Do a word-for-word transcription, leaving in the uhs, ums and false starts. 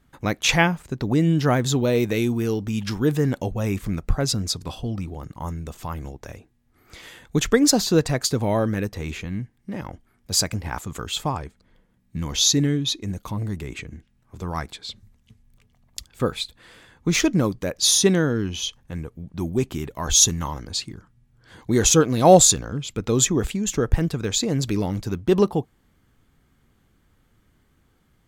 Like chaff that the wind drives away, they will be driven away from the presence of the Holy One on the final day. Which brings us to the text of our meditation now, the second half of verse five. Nor sinners in the congregation of the righteous. First, we should note that sinners and the wicked are synonymous here. We are certainly all sinners, but those who refuse to repent of their sins belong to the biblical